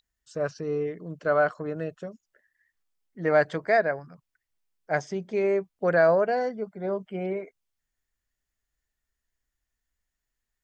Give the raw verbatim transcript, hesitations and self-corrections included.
se hace un trabajo bien hecho, le va a chocar a uno. Así que por ahora yo creo que